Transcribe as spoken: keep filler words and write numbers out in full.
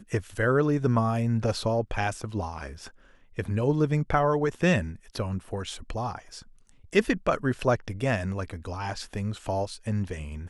if verily the mind thus all passive lies, if no living power within its own force supplies, if it but reflect again like a glass things false and vain,